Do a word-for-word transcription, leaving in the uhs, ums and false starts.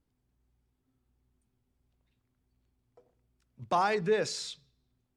By this,